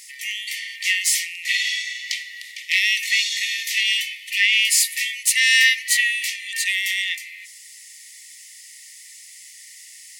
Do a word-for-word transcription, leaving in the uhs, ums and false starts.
From time to time.